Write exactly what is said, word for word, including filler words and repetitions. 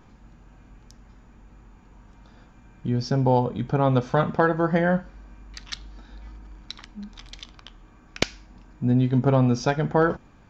You assemble, you put on the front part of her hair, and then you can put on the second part.